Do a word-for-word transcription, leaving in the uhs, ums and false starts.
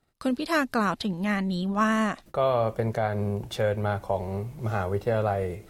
คุณพิธากล่าวถึงงานนี้ว่าก็เป็นการเชิญมาของมหาวิทยาลัย